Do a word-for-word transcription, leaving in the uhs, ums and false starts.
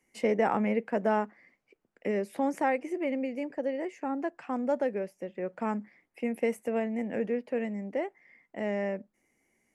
şeyde Amerika'da e, son sergisi benim bildiğim kadarıyla şu anda Cannes'da da gösteriliyor. Cannes Film Festivali'nin ödül töreninde